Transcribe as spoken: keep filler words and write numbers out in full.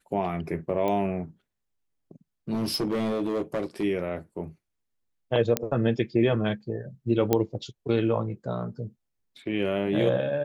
quanti, però non so bene da dove partire, ecco. Eh, esattamente, chiedi a me che di lavoro faccio quello ogni tanto. Sì, eh, io Eh,